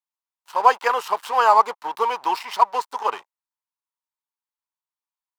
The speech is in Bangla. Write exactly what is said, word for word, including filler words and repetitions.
সবাই কেন সবসময় আমাকে প্রথমে দোষী সাব্যস্ত করে?